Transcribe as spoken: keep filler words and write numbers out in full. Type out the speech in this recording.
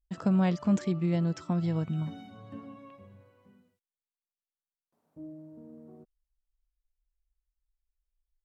comment elles contribuent à notre environnement.